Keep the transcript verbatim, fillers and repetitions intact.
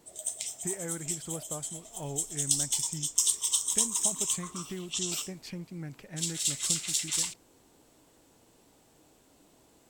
Det er jo det helt store spørgsmål, og øh, man kan sige, den form for tænkning, det er, jo, det er jo den tænkning, man kan anlægge med kunstig intelligens.